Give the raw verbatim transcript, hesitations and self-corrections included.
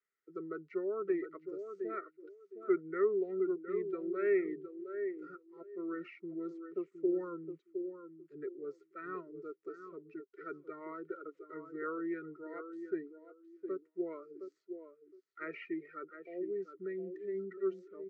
The majority of the theft could no longer be delayed. That operation was performed, and it was found that the subject had died of ovarian dropsy, but was, as she had always maintained herself